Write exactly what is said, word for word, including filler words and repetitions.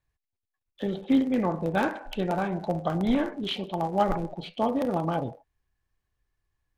El fill menor d'edat quedarà en companyia i sota la guarda i custòdia de la mare.